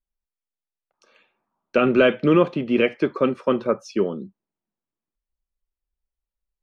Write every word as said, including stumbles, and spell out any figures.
Dann bleibt nur noch die direkte Konfrontation.